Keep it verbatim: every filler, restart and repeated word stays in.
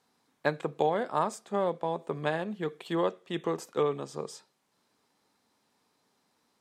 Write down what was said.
And the boy asked her about the man who cured people's illnesses.